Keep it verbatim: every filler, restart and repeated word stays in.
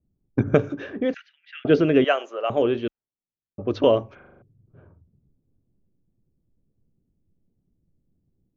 因为他从小就是那个样子，然后我就觉得不错。